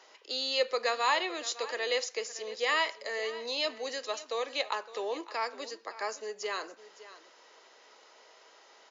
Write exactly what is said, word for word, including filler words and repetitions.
И поговаривают, что королевская семья не будет в восторге о том, как будет показана Диана.